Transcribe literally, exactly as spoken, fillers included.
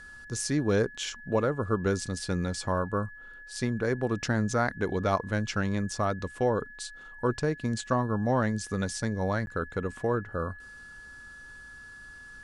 The Sea Witch, whatever her business in this harbor, seemed able to transact it without venturing inside the forts, or taking stronger moorings than a single anchor could afford her.